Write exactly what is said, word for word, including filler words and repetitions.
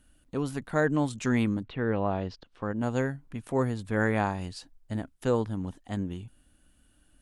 It was the Cardinal's dream materialized for another before his very eyes, and it filled him with envy.